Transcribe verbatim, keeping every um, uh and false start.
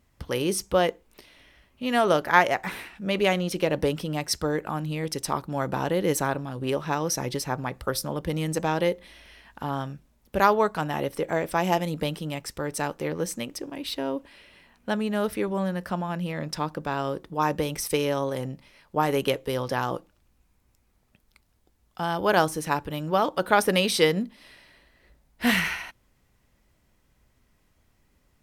place. But, you know, look, I maybe I need to get a banking expert on here to talk more about it. It's out of my wheelhouse. I just have my personal opinions about it. Um, but I'll work on that. If there are, if I have any banking experts out there listening to my show, let me know if you're willing to come on here and talk about why banks fail and why they get bailed out. Uh, what else is happening? Well, across the nation,